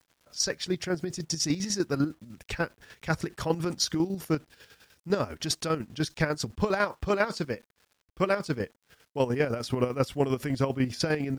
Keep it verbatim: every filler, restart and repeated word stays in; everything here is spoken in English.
sexually transmitted diseases at the Catholic convent school for... No, just don't. Just cancel. Pull out. Pull out of it. Pull out of it. Well, yeah, that's what. Uh, that's one of the things I'll be saying in